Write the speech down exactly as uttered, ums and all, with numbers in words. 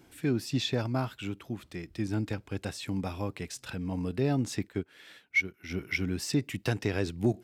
fait aussi, cher Marc, je trouve tes, tes interprétations baroques extrêmement modernes, c'est que, je, je, je le sais, tu t'intéresses beaucoup